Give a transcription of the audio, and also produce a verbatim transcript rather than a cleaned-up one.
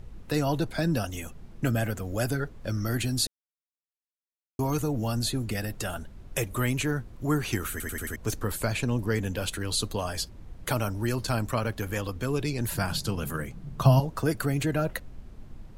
They all depend on you. No matter the weather, emergency, you're the ones who get it done. At Grainger, we're here for you with professional-grade industrial supplies. Count on real-time product availability and fast delivery. Call, click Grainger dot com.